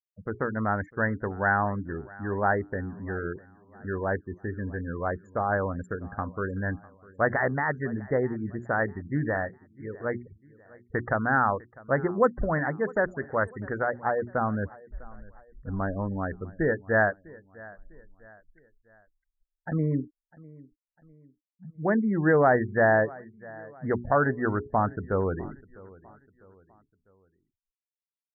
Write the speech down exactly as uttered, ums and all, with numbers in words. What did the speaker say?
a certain amount of strength around your your life and your your life decisions and your lifestyle and a certain comfort. And then, like, I imagine the day that you decide to do that, you know, like, to come out, like, at what point, I guess that's the question, because I, I have found this in my own life a bit, that, I mean, when do you realize that, you know, part of your responsibility